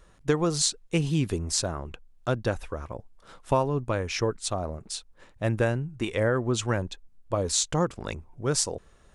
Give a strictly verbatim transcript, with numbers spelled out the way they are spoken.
There was a heaving sound, a death rattle, followed by a short silence, and then the air was rent by a startling whistle.